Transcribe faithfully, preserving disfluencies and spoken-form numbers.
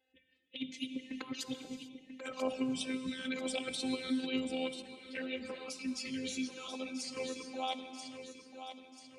eighteen Holmes, and it was absolutely false. Carrying across continuous dominance over the province.